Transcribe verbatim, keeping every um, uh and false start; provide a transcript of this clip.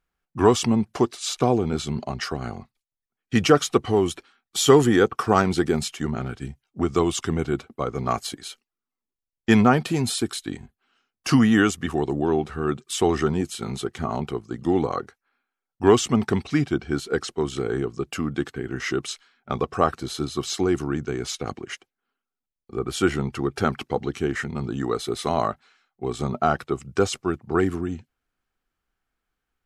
Grossman put Stalinism on trial. He juxtaposed Soviet crimes against humanity with those committed by the Nazis. In nineteen sixty, two years before the world heard Solzhenitsyn's account of the Gulag, Grossman completed his exposé of the two dictatorships and the practices of slavery they established. The decision to attempt publication in the U S S R was an act of desperate bravery